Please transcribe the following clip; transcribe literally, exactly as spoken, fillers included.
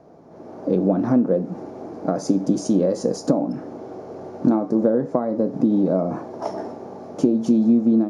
a one hundred uh, C T C S S tone. Now to verify that the uh, K G U V